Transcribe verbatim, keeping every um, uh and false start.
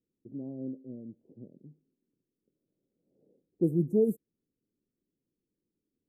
nine and ten. It says, rejoice